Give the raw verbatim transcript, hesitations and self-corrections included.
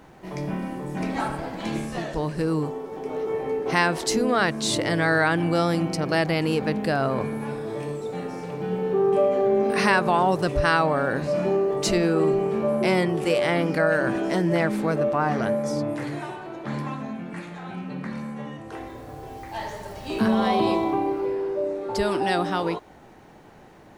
People who have too much and are unwilling to let any of it go have all the power to end the anger and therefore the violence. I don't know how we